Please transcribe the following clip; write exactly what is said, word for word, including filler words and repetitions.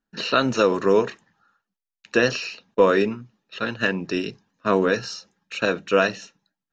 Llanddowror, dull, boen, Llaenhendy, Powys, Trefdraeth.